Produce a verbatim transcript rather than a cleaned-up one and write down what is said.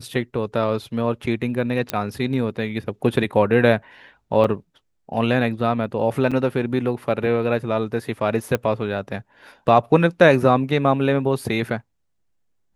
Strict होता है उसमें, और चीटिंग करने के चांस ही नहीं होते कि सब कुछ रिकॉर्डेड है। और ऑनलाइन एग्ज़ाम है तो ऑफलाइन में तो फिर भी लोग फर्रे वगैरह चला लेते हैं, सिफारिश से पास हो जाते हैं। तो आपको नहीं लगता एग्ज़ाम के मामले में बहुत सेफ है?